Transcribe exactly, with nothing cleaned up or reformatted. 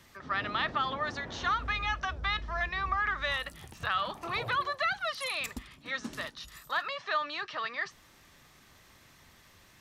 A friend and my followers are chomping at the bit for a new murder vid, so we built a death machine. Here's the sitch. Let me film you killing your...